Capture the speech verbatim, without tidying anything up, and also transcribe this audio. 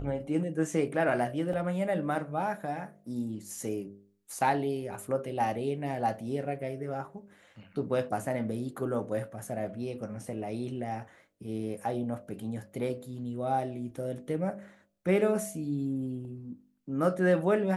¿Me entiendes? Entonces, claro, a las diez de la mañana el mar baja y se sale a flote la arena, la tierra que hay debajo. Tú puedes pasar en vehículo, puedes pasar a pie, conocer la isla, eh, hay unos pequeños trekking igual y todo el tema, pero si no te devuelves